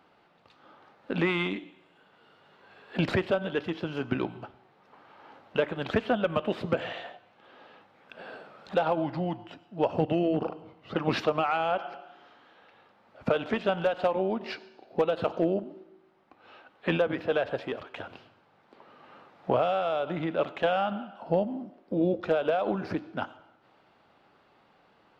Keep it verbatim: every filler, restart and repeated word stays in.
للفتن التي تنزل بالأمة. لكن الفتن لما تصبح لها وجود وحضور في المجتمعات، فالفتن لا تروج ولا تقوم إلا بثلاثة أركان، وهذه الأركان هم وكلاء الفتنة.